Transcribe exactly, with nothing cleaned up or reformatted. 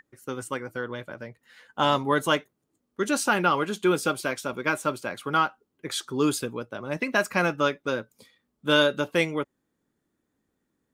So this is like the third wave, I think, um, where it's like, we're just signed on. We're just doing Substack stuff. We got Substacks. We're not exclusive with them. And I think that's kind of like the, the, the thing where